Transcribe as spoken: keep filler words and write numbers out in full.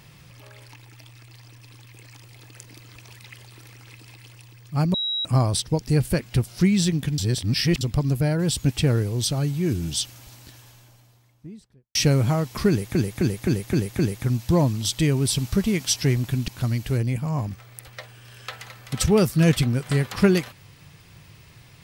I'm asked what the effect of freezing consistencies upon the various materials I use. These clips show how acrylic, acrylic, acrylic, acrylic, acrylic, acrylic and bronze deal with some pretty extreme conditions coming to any harm. It's worth noting that the acrylic